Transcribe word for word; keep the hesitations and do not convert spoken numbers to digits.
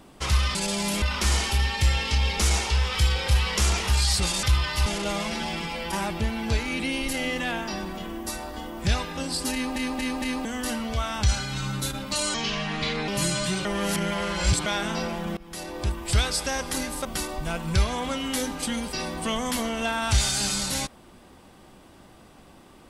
So long I've been waiting it out, helplessly wondering why you could around the trust that we found, not knowing the truth from a lie.